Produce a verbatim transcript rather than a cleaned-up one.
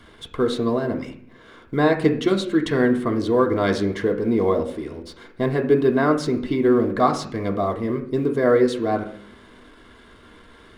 his personal enemy. Mac had just returned from his organizing trip in the oil fields and had been denouncing Peter and gossiping about him in the various radical